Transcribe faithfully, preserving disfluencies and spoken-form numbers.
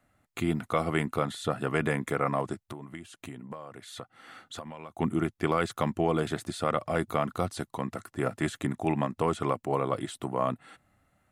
Kin kahvin kanssa ja veden kerran nautittuun viskiin baarissa, samalla kun yritti laiskan puoleisesti saada aikaan katsekontaktia tiskin kulman toisella puolella istuvaan